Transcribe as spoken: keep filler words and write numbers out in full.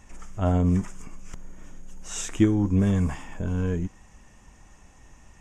um, skilled men. Uh,